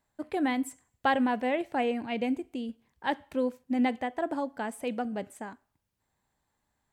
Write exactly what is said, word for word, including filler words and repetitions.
documents para ma-verify yung identity at proof na nagtatrabaho ka sa ibang bansa.